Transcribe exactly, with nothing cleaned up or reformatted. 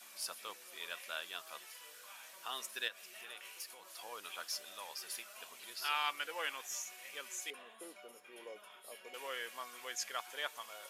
sätta upp i rätt lägen för att hans direkt, direkt skott har ju någon slags lasersikte på krysset. Ja, men det var ju något helt sinnessjukt under fjolåret. Alltså det var ju, man var ju skrattretande